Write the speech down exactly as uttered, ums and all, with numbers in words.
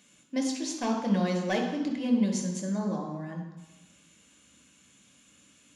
Mistress thought the noise likely to be a nuisance in the long run.